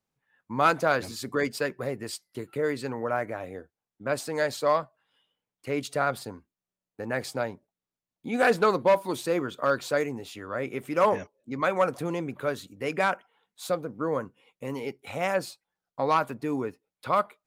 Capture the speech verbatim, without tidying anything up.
Montage. This is a great segment. Hey, this carries into what I got here. Best thing I saw, Tage Thompson the next night. You guys know the Buffalo Sabres are exciting this year, right? If you don't, yeah. you might want to tune in because they got something brewing, and it has a lot to do with Tuck